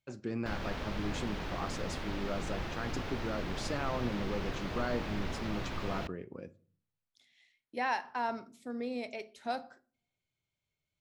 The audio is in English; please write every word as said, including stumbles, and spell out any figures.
has been that like evolution process for you as like trying to figure out your sound and the way that you write and the team that you collaborate with? Yeah, um, for me, it took